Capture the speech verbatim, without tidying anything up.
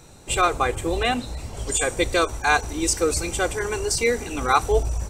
Shot by Toolman, which I picked up at the East Coast Slingshot Tournament this year in the raffle.